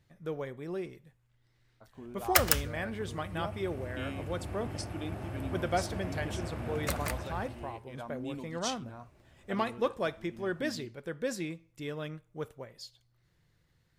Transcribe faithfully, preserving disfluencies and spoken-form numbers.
the way we lead. Before Lean, managers might not be aware of what's broken. With the best of intentions, employees might hide problems by working around them. It might look like people are busy, but they're busy dealing with waste.